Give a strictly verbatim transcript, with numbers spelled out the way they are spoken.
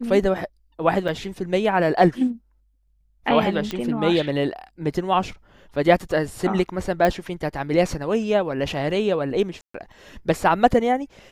فايدة واحد وعشرين في المية على الألف، فواحد وعشرين في المية من ال ميتين وعشرة، فدي هتتقسم لك مثلا بقى، شوفي انت هتعمليها سنوية ولا شهرية ولا ايه، مش فارقة. بس عامة يعني